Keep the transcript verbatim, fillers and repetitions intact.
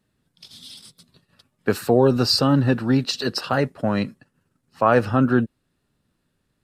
Before the sun had reached its high point, five hundred